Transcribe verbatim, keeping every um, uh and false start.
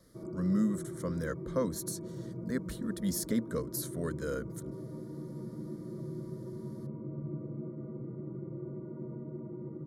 removed from their posts, they appear to be scapegoats for the...